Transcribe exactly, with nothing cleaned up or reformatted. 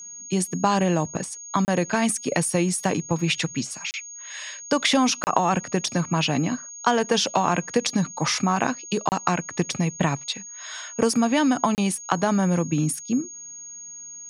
jest Barry Lopez, amerykański eseista i powieściopisarz. To książka o arktycznych marzeniach, ale też o arktycznych koszmarach i o arktycznej prawdzie. Rozmawiamy o niej z Adamem Robińskim,